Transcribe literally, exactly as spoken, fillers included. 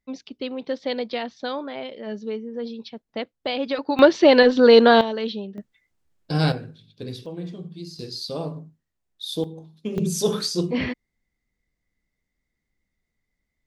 filmes que tem muita cena de ação, né? Às vezes a gente até perde algumas cenas lendo a legenda. Ah, principalmente One Piece, é só soco, soco, soco.